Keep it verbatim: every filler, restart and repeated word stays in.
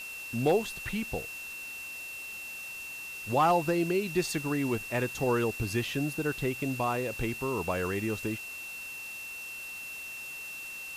most people, while they may disagree with editorial positions that are taken by a paper or by a radio station,